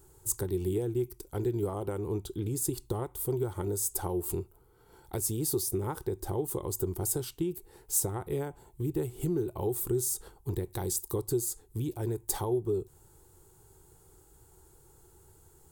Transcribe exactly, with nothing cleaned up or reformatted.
aus Galiläa liegt, an den Jordan und ließ sich dort von Johannes taufen. Als Jesus nach der Taufe aus dem Wasser stieg, sah er, wie der Himmel aufriss und der Geist Gottes wie eine Taube